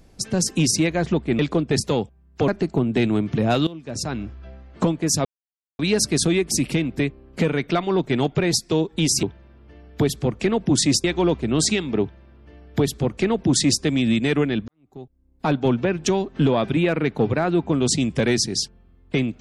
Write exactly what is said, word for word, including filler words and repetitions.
y ciegas lo que él contestó. ¿Por qué te condeno, empleado holgazán? Con que sabías que soy exigente, que reclamo lo que no presto y si. Pues ¿por qué no pusiste ciego lo que no siembro? Pues ¿por qué no pusiste mi dinero en el banco? Al volver yo lo habría recobrado con los intereses. Entonces